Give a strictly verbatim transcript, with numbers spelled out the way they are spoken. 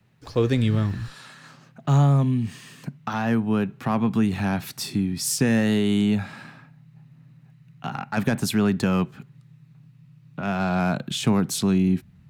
Clothing you own. Um, I would probably have to say uh, I've got this really dope uh, short sleeve